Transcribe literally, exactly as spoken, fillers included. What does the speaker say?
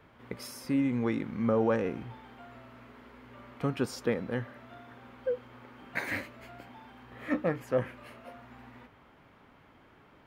exceedingly moe. Don't just stand there. I'm sorry.